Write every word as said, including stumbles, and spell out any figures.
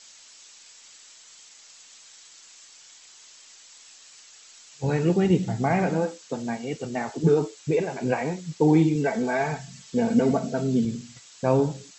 Ôi, lúc ấy thì thoải mái bạn ơi, tuần này ấy, tuần nào cũng được, miễn là bạn rảnh, tôi rảnh mà, giờ đâu bận tâm gì đâu.